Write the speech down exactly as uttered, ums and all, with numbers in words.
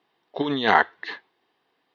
Cognac